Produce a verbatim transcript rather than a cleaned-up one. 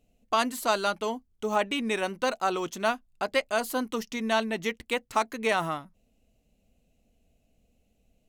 ਪੰਜ ਸਾਲਾਂ ਤੋਂ ਤੁਹਾਡੀ ਨਿਰੰਤਰ ਆਲੋਚਨਾ ਅਤੇ ਅਸੰਤੁਸ਼ਟੀ ਨਾਲ ਨਜਿੱਠ ਕੇ ਥੱਕ ਗਿਆ ਹਾਂ।